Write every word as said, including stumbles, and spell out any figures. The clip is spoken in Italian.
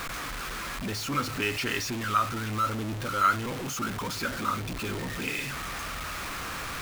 Nessuna specie è segnalata nel Mar Mediterraneo o sulle coste atlantiche europee.